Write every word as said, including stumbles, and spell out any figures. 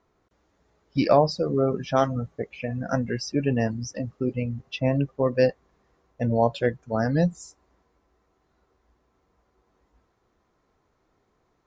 He also wrote genre fiction under pseudonyms including Chan Corbett and Walter Glamis.